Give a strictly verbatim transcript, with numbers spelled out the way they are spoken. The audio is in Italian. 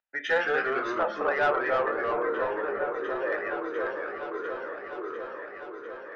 Vicende dello staff